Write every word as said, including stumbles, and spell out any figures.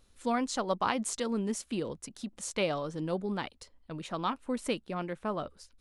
Florence shall abide still in this field to keep the stale as a noble knight, and we shall not forsake yonder fellows.